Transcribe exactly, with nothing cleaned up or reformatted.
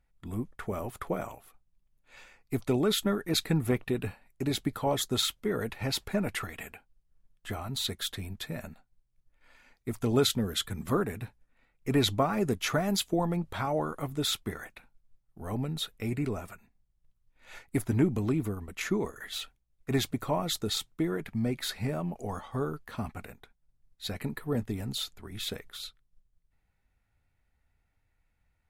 Luke twelve twelve. If the listener is convicted, it is because the Spirit has penetrated. John sixteen ten. If the listener is converted, it is by the transforming power of the Spirit. Romans eight eleven. If the new believer matures, it is because the Spirit makes him or her competent. Second Corinthians three six.